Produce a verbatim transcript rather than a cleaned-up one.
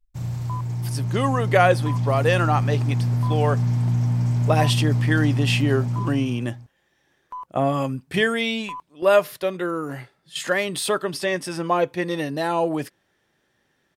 Offensive guru guys we've brought in are not making it to the floor. Last year, Peary. This year, Green. Um, Peary left under strange circumstances, in my opinion, and now with